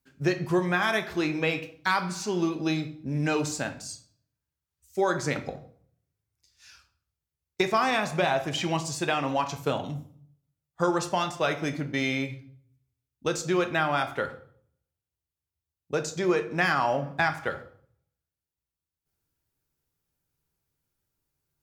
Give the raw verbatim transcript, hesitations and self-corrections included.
that grammatically make absolutely no sense. For example, if I ask Beth if she wants to sit down and watch a film, her response likely could be, let's do it now after. Let's do it now after.